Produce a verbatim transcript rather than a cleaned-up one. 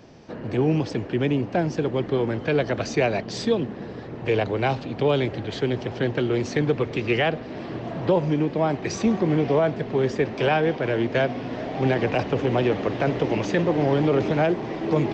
de humos en primera instancia, lo cual puede aumentar la capacidad de acción de la CONAF y todas las instituciones que enfrentan los incendios, porque llegar dos minutos antes, cinco minutos antes puede ser clave para evitar una catástrofe mayor. Por tanto, como siempre, como gobierno regional,